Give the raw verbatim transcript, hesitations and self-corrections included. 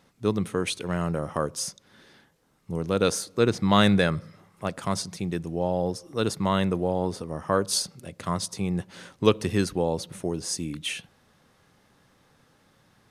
Build them first around our hearts. Lord, let us let us mind them like Constantine did the walls. Let us mind the walls of our hearts, like Constantine looked to his walls before the siege.